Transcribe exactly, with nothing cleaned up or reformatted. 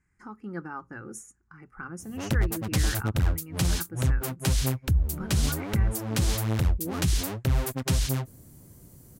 talking about those, I promise and assure you here, upcoming in some episodes. But I want to ask you, what